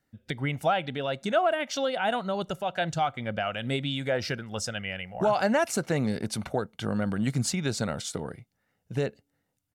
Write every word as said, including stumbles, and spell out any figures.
the green flag to be like, you know what, actually, I don't know what the fuck I'm talking about, and maybe you guys shouldn't listen to me anymore. Well, and that's the thing that it's important to remember, and you can see this in our story, that